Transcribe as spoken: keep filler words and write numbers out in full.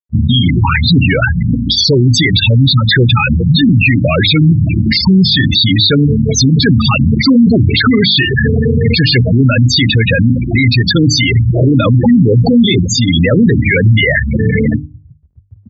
一百亿元，首届长沙车展应运而生，舒适提升及震撼中部的车市。这是湖南汽车人励志撑起湖南规模工业脊梁的原点。